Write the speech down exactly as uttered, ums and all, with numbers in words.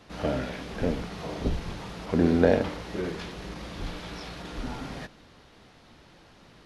어릴래?